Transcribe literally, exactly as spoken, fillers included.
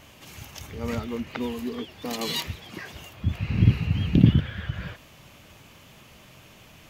Kaya control yung tao.